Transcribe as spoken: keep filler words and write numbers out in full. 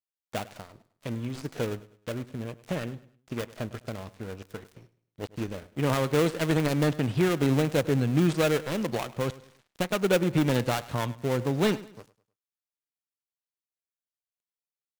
dot com and use the code W P Minute ten to get ten percent off your registration. We'll see you there. You know how it goes. Everything I mentioned here will be linked up in the newsletter and the blog post. Check out the W P minute dot com for the link.